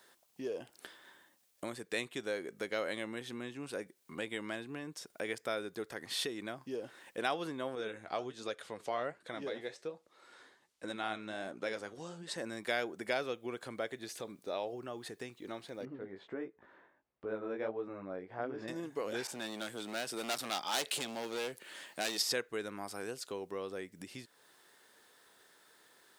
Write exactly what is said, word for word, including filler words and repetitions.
Yeah. I want to say thank you, the the guy with anger management, like anger management. I guess thought that they were talking shit, you know. Yeah. And I wasn't over there. I was just like from far, kind of yeah. by you guys still. And then on, uh, the guy's like, "What we say?" And then the guy, the guys like, "Gonna come back and just tell them, oh no, we say thank you." You know what I'm saying? Like, mm-hmm. try to get straight. But the other guy wasn't like having it, bro. Listening, you know, he was mad. So then that's when I, I came over there and I just separated them. I was like, "Let's go, bro." I was like, he's.